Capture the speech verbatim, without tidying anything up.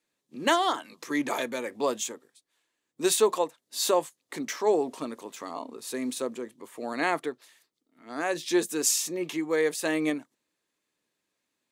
non-pre-diabetic blood sugars. This so-called self-controlled clinical trial, the same subjects before and after, that's just a sneaky way of saying an